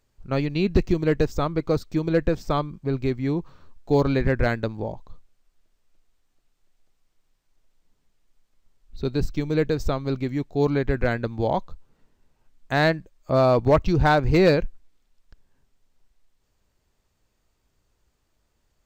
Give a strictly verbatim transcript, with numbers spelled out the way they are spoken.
Now you need the cumulative sum because cumulative sum will give you correlated random walk. So this cumulative sum will give you correlated random walk, and uh, what you have here